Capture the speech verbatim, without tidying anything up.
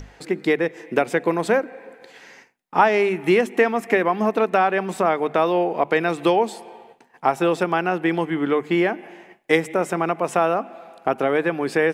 que quiere darse a conocer. Hay diez temas que vamos a tratar, hemos agotado apenas dos. Hace dos semanas vimos bibliología, esta semana pasada a través de Moisés